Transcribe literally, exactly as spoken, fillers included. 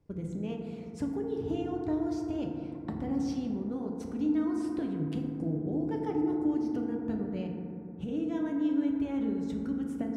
そうですね、そこに塀を倒して新しいものを作り直すという結構大掛かりな工事となったので、塀側に植えてある植物たち